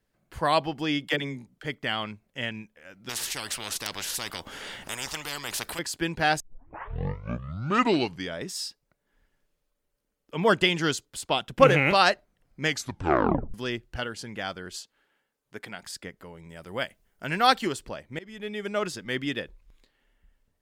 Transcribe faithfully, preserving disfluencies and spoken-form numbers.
probably getting picked down, and the Sharks will establish a cycle. And Ethan Bear makes a quick spin pass in the middle of the ice. A more dangerous spot to put mm-hmm. it, but makes the play. Pettersson gathers. The Canucks get going the other way. An innocuous play. Maybe you didn't even notice it. Maybe you did.